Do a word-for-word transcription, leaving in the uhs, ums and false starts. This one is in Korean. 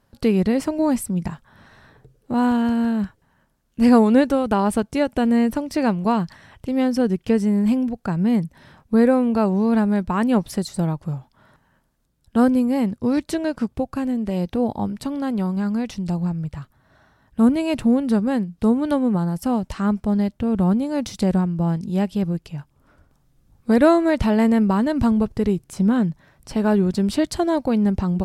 뛰기를 성공했습니다. 와, 내가 오늘도 나와서 뛰었다는 성취감과 뛰면서 느껴지는 행복감은 외로움과 우울함을 많이 없애주더라고요. 러닝은 우울증을 극복하는 데에도 엄청난 영향을 준다고 합니다. 러닝의 좋은 점은 너무너무 많아서 다음번에 또 러닝을 주제로 한번 이야기해 볼게요. 외로움을 달래는 많은 방법들이 있지만 제가 요즘 실천하고 있는 방법